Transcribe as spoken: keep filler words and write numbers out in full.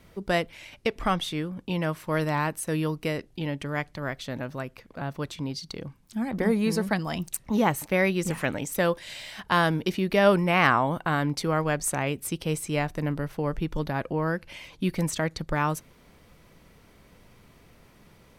But it prompts you, you know, for that. So you'll get, you know, direct direction of like of what you need to do. All right. Very mm-hmm. user-friendly. Yes, very user-friendly. Yeah. So um, if you go now um, to our website, C K C F, the number four people dot org, you can start to browse